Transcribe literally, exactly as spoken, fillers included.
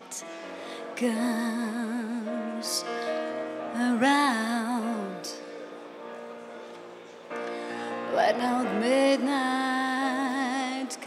Goes around when old midnight